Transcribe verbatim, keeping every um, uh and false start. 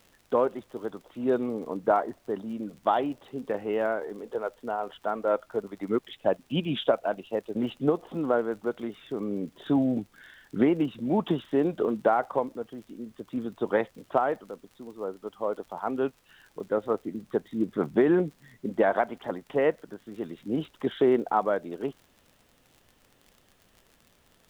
deutlich zu reduzieren. Und da ist Berlin weit hinterher. Im internationalen Standard können wir die Möglichkeiten, die die Stadt eigentlich hätte, nicht nutzen, weil wir wirklich um, zu wenig mutig sind. Und da kommt natürlich die Initiative zur rechten Zeit oder beziehungsweise wird heute verhandelt. Und das, was die Initiative will, in der Radikalität wird es sicherlich nicht geschehen, aber die Richtung